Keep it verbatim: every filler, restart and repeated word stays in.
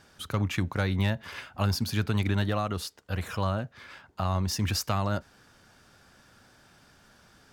Ruska vůči Ukrajině, ale myslím si, že to někdy nedělá dost rychle a myslím, že stále